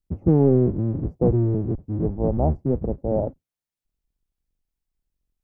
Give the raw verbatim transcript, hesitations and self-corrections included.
чули і історії, які в нас є про те,